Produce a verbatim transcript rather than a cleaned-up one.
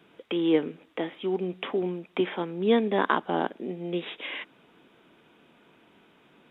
die das Judentum diffamierende, aber nicht